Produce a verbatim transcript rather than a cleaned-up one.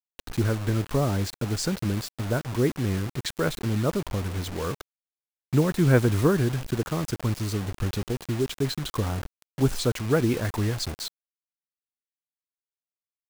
to have been apprised of the sentiments of that great man expressed in another part of his work, nor to have adverted to the consequences of the principle to which they subscribe with such ready acquiescence.